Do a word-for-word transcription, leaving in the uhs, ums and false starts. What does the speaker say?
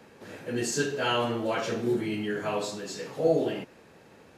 and they sit down and watch a movie in your house and they say, holy,